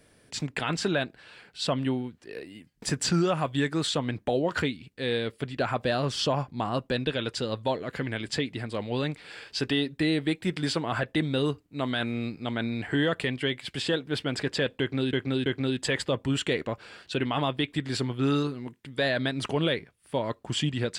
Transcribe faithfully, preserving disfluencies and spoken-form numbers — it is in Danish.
sådan et grænseland, som jo øh, til tider har virket som en borgerkrig, øh, fordi der har været så meget banderelateret vold og kriminalitet i hans område, ikke? Så det, det er vigtigt ligesom at have det med, når man, når man hører Kendrick, specielt hvis man skal til at dykke ned, dykke ned, dykke ned i tekster og budskaber, så er det meget, meget vigtigt ligesom at vide, hvad er mandens grundlag for at kunne sige de her